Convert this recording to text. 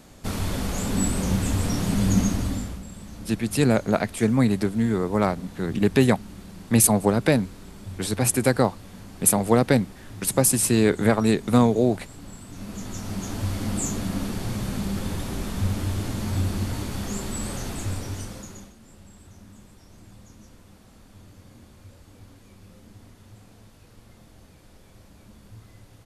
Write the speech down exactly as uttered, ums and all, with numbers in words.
G P T, là, là, actuellement, il est devenu, euh, voilà, donc, euh, il est payant. Mais ça en vaut la peine. Je sais pas si t'es d'accord, mais ça en vaut la peine. Je sais pas si c'est vers les vingt euros.